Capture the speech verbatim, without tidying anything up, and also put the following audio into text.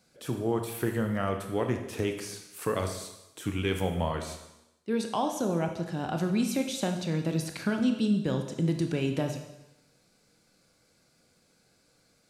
towards figuring out what it takes for us to live on Mars. There is also a replica of a research center that is currently being built in the Dubai desert.